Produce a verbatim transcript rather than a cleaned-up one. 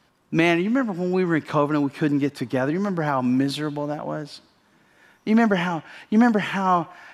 Man, you remember when we were in Covenant, we couldn't get together? You remember how miserable that was? You remember how, you remember how,